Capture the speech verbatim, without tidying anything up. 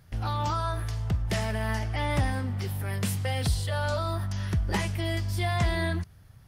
All that I am, different, special, like a gem.